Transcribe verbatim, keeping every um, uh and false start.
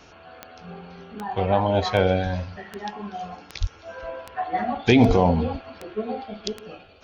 Programa ese de Lincoln.